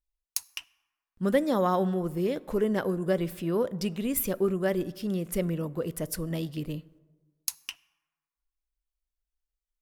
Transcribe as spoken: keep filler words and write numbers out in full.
Muthenya wa umuthi kuri na urugari fiu, degree cia urugari ikinyite mirongo itatu na igiri.